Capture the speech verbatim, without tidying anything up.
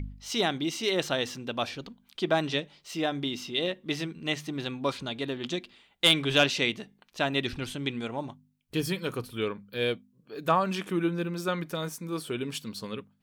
C N B C E sayesinde başladım. Ki bence C N B C E bizim neslimizin başına gelebilecek en güzel şeydi. Sen ne düşünürsün bilmiyorum ama. Kesinlikle katılıyorum. Ee, daha önceki bölümlerimizden bir tanesinde de söylemiştim sanırım.